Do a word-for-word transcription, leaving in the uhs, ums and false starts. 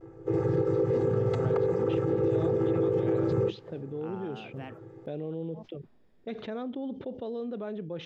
Tabii doğru diyorsun. Ben onu unuttum. Ya Kenan Doğulu pop alanında bence başarılı.